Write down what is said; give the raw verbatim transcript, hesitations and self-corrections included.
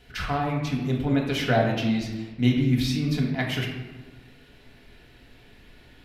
trying to implement the strategies. Maybe you've seen some exercise